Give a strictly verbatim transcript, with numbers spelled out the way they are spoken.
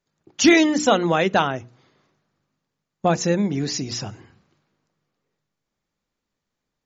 尊神偉大，或者藐視神。